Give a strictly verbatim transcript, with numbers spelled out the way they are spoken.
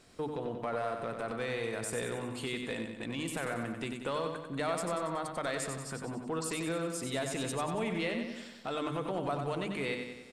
tú como para tratar de hacer un hit en, en Instagram, en TikTok, ya se va más para eso, o sea, como puros singles, y ya si les va muy bien, a lo mejor como Bad Bunny, que